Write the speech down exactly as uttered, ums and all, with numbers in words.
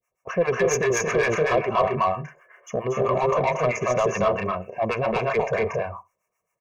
Après le décès de Frédéric Hartmann, son neveu Anthony Francis Hartmann en devient propriétaire.